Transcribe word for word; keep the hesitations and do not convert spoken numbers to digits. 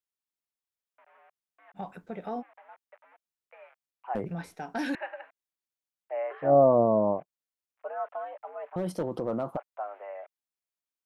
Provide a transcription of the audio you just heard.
あ、やっぱり青はい。いました。えー、じゃあ、それはたあんまり試したことがなかったので、